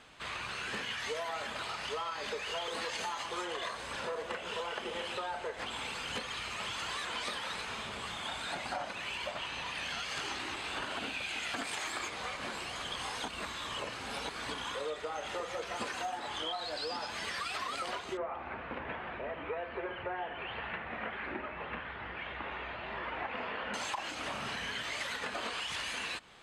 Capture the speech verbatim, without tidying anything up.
Warren, Ryan, Dakota to top three. Dakota getting collected in traffic. Little drive circle coming back. Norman, Lux. Thank you up. And get to the fence.